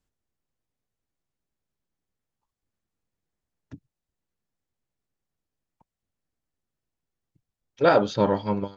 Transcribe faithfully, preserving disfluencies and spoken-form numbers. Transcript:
لا بصراحة ما